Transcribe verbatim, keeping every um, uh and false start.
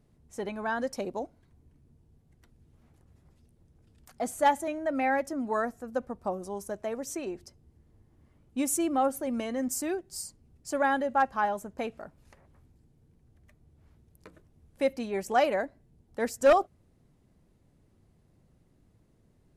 sitting around a table, assessing the merit and worth of the proposals that they received. You see mostly men in suits, surrounded by piles of paper. Fifty years later, they're still